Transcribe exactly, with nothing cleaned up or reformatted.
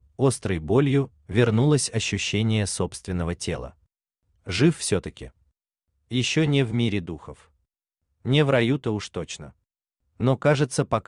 Острой болью вернулось ощущение собственного тела. Жив все-таки. Еще не в мире духов. Не в раю-то уж точно. Но, кажется, пока